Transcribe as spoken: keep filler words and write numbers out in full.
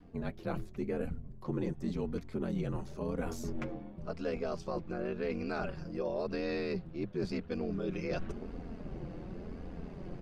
Kraftigare kommer inte jobbet kunna genomföras. Att lägga asfalt när det regnar, ja det är i princip en omöjlighet.